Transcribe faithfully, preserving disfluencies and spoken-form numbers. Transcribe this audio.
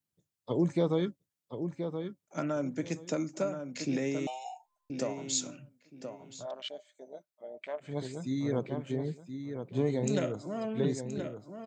اقول كده طيب اقول كده طيب انا البيك التالتة كلاي تومسون. تومسون انا شايف كده، وان كان في ناس كتير هتقول جيمي. جيمي جميل لا بس كلاي لا